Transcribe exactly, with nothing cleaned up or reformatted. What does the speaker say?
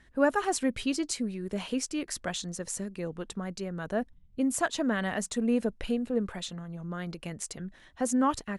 Whoever has repeated to you the hasty expressions of Sir Gilbert, my dear mother, in such a manner as to leave a painful impression on your mind against him, has not acted